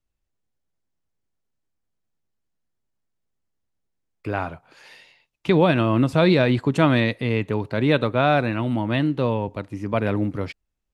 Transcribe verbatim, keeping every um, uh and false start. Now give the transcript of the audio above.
Claro. Qué bueno, no sabía. Y escúchame, eh, ¿te gustaría tocar en algún momento, participar de algún proyecto?